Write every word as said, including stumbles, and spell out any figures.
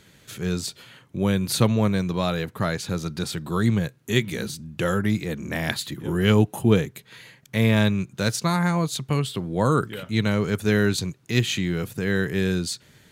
is when someone in the body of Christ has a disagreement, it gets dirty and nasty yep. real quick. And that's not how it's supposed to work. Yeah. You know, if there's an issue, if there is